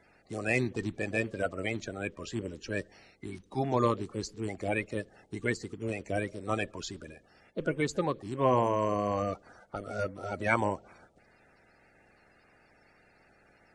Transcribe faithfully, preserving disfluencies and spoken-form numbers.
di un ente dipendente dalla provincia non è possibile, cioè il cumulo di queste due incariche, di questi due incarichi non è possibile. E per questo motivo abbiamo